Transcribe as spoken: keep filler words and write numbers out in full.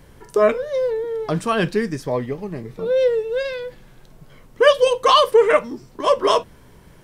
I'm trying to do this while yawning. Please look after him. Blah blah.